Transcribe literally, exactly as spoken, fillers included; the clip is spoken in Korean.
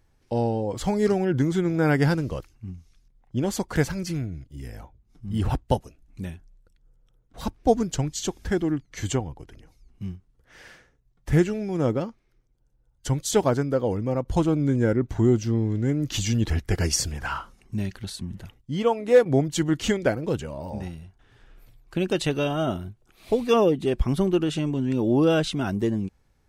어, 성희롱을 능수능란하게 하는 것. 음. 이너서클의 상징이에요. 음. 이 화법은. 네. 화법은 정치적 태도를 규정하거든요. 음. 대중문화가 정치적 아젠다가 얼마나 퍼졌느냐를 보여주는 기준이 될 때가 있습니다. 네, 그렇습니다. 이런 게 몸집을 키운다는 거죠. 네. 그러니까 제가 혹여 이제 방송 들으시는 분 중에 오해하시면 안 되는